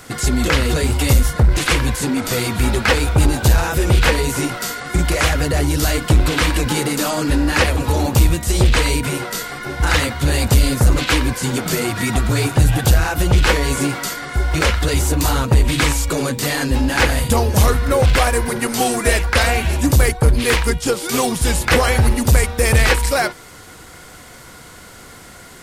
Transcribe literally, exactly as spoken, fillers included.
To me, don't play games, just give it to me, baby. The waiting is driving me crazy. You can have it how you like it, go we can get it on tonight. I'm gonna give it to you, baby. I ain't playing games, I'ma give it to you, baby. The wait has been driving you crazy. Your place of mine, baby, this is going down tonight. Don't hurt nobody when you move that thing. You make a nigga just lose his brain when you make that ass clap.